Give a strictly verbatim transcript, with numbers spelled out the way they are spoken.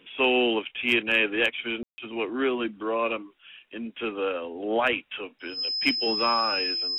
soul of T N A, the X-Vision, is what really brought him into the light of in the people's eyes, and